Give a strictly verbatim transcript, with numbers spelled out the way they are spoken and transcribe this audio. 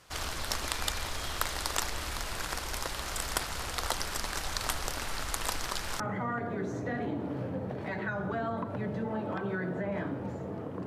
How hard you're studying and how well you're doing on your exams.